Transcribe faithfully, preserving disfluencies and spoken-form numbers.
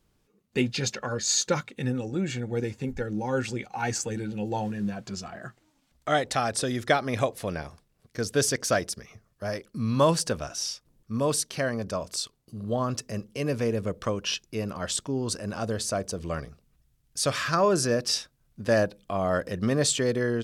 they just are stuck in an illusion where they think they're largely isolated and alone in that desire. All right, Todd, so you've got me hopeful now because this excites me, right? Most of us, most caring adults want an innovative approach in our schools and other sites of learning. So how is it that our administrators,